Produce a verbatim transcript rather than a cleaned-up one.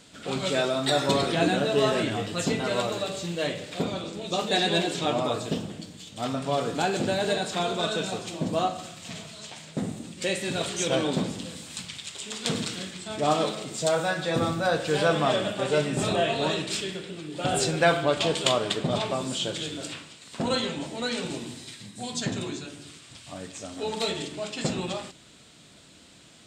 O gələndə var. Gələndə var ya. Paket gələndə onlar içindəydi. Bax, dənə-dənə çıxardıb açır. Müəllim var idi. Müəllim, dənə-dənə çıxardıb açırsınız. Bax, tez-tez açıb görən olmaz. Yəni, içərdən gələndə gözəl müəllim, gözəl insan. İçində paket var idi, qatlanmış şəkildə. Ora yığma, ora yığma onu. Onu çəkir o isə. Orada idi, bax, keçin ora.